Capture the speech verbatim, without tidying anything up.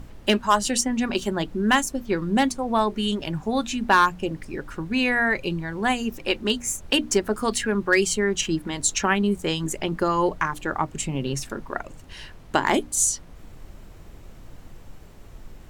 Imposter syndrome, it can like mess with your mental well-being and hold you back in your career, in your life. It makes it difficult to embrace your achievements, try new things, and go after opportunities for growth. But